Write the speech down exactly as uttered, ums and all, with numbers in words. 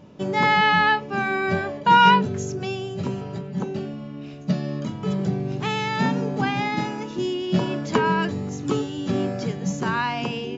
never balks me, and when he tugs me to the side,